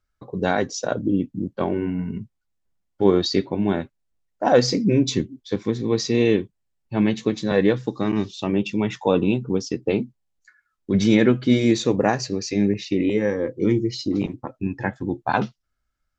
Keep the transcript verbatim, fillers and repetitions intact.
faculdade, sabe? Então, pô, eu sei como é. Cara, é o seguinte, se eu fosse você, realmente continuaria focando somente em uma escolinha que você tem. O dinheiro que sobrasse, você investiria, eu investiria em, pa- em tráfego pago,